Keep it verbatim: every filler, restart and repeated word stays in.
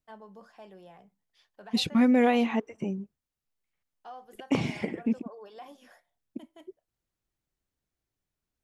انا بطبخ حلو يعني. مش فبحس ان مهم رأي حد تاني. اه بالظبط، انا برضو بقول ايوه.